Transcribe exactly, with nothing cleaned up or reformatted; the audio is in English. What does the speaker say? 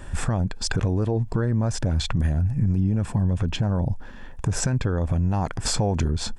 Front stood a little gray-mustached man in the uniform of a general, the center of a knot of soldiers.